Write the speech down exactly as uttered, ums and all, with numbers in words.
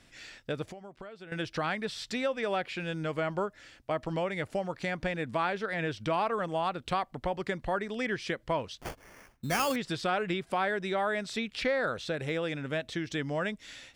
that the former president is trying to steal the election in November by promoting a former campaign advisor and his daughter-in-law to top Republican Party leadership posts. Now he's decided he fired the R N C chair, said Haley in an event Tuesday morning.